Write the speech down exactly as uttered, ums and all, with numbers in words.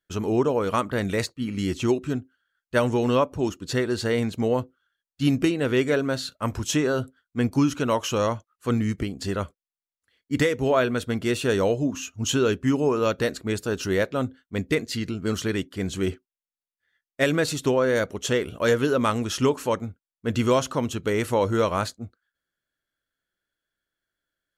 som otteårig ramt af en lastbil i Etiopien. Da hun vågnede op på hospitalet, sagde hendes mor, dine ben er væk, Almas, amputeret, men Gud skal nok sørge for nye ben til dig. I dag bor Almas Mengesha i Aarhus. Hun sidder i byrådet og er dansk mester i triathlon, men den titel vil hun slet ikke kendes ved. Almas historie er brutal, og jeg ved, at mange vil slukke for den, men de vil også komme tilbage for at høre resten.